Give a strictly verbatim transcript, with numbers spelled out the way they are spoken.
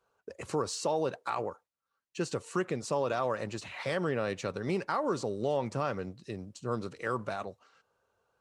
for a solid hour, just a freaking solid hour, and just hammering on each other. I mean, hour is a long time in, in terms of air battle.